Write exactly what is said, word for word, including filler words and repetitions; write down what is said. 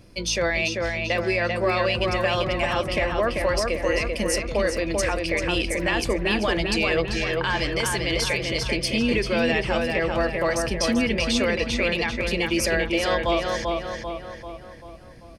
ensuring, ensuring that we are that growing we are and developing a healthcare, healthcare workforce that can support women's healthcare needs. And that's what we want to do um, in this administration, is continue to grow that healthcare workforce, continue to make sure that training opportunities are available.